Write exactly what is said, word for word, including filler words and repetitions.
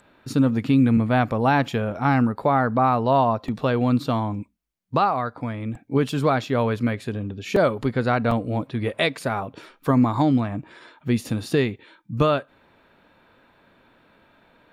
Citizen of the Kingdom of Appalachia, I am required by law to play one song by our queen, which is why she always makes it into the show, because I don't want to get exiled from my homeland of East Tennessee. But